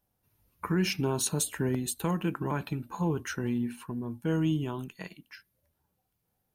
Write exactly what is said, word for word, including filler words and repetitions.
Krishna Sastry started writing poetry from a very young age.